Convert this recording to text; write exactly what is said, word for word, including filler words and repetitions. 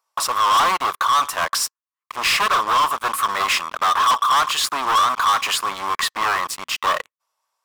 across a variety of contexts can shed a wealth of information about how consciously or unconsciously you experience each day.